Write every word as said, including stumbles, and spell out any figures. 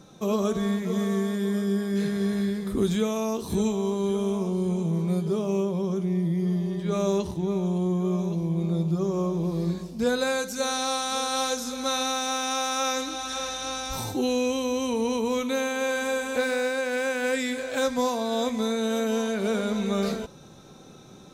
کجا خون داری جا خون داری دلت از من خونه ای امام من